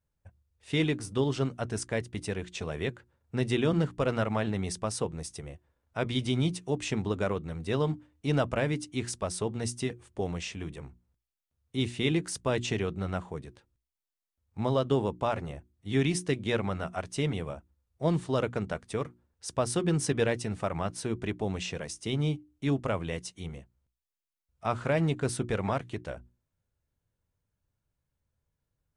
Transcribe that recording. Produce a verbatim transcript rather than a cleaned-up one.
Феликс должен отыскать пятерых человек, наделенных паранормальными способностями, объединить общим благородным делом и направить их способности в помощь людям. И Феликс поочередно находит молодого парня, юриста Германа Артемьева, он флороконтактер, способен собирать информацию при помощи растений и управлять ими. Охранника супермаркета,